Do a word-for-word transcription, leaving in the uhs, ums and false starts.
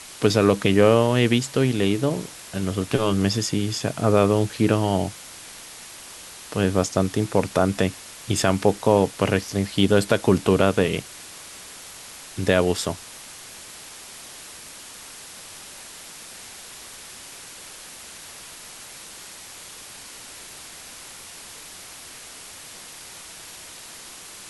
pues a lo que yo he visto y leído, en los últimos meses sí se ha dado un giro pues bastante importante y se ha un poco pues restringido esta cultura de, de abuso.